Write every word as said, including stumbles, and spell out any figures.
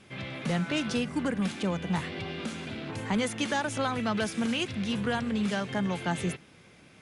dan P J Gubernur Jawa Tengah. Hanya sekitar selang lima belas menit, Gibran meninggalkan lokasi